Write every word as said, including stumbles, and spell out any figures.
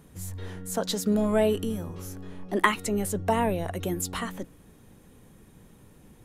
such as moray eels, and acting as a barrier against pathogens.